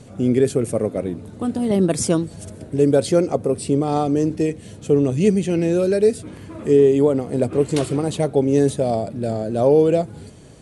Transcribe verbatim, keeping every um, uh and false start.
ingreso del ferrocarril. ¿Cuánto es la inversión? La inversión aproximadamente son unos diez millones de dólares eh, y bueno, en las próximas semanas ya comienza la, la obra.